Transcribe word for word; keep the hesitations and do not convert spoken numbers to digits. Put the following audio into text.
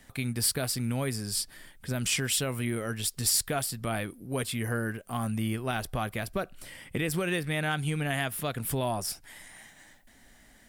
fucking disgusting noises, because I'm sure several of you are just disgusted by what you heard on the last podcast. But it is what it is, man. I'm human. I have fucking flaws.